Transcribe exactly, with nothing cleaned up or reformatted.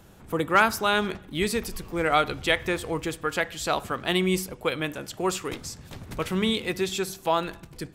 For the Grav Slam, use it to clear out objectives or just protect yourself from enemies, equipment and score screens. But for me, it is just fun to